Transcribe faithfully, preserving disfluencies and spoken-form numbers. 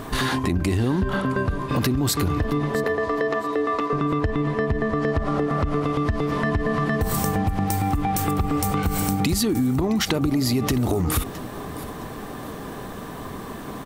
dem Gehirn und den Muskeln. Diese Übung stabilisiert den Rumpf.